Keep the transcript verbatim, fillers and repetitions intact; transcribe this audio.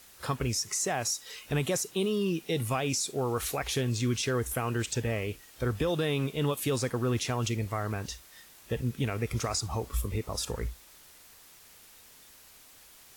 company's success. And I guess any advice or reflections you would share with founders today that are building in what feels like a really challenging environment that, you know, they can draw some hope from PayPal's story.